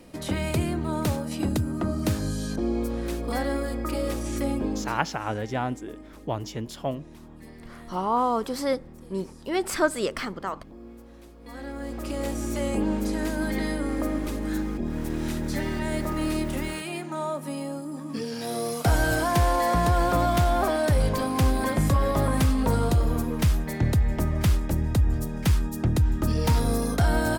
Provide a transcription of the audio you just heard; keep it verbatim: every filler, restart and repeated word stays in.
傻傻的这样子往前冲。哦，就是你因为车子也看不到的。